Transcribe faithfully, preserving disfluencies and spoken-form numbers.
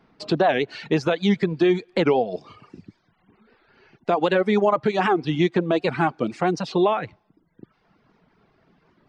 today is that you can do it all. That whatever you want to put your hand to, you can make it happen. Friends, that's a lie.